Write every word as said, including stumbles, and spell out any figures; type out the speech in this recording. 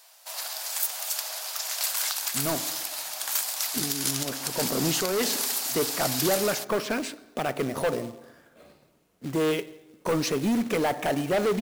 No. Nuestro compromiso es de cambiar las cosas para que mejoren, de conseguir que la calidad de vida